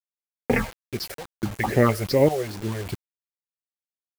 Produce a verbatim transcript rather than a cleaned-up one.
It's because it's always going to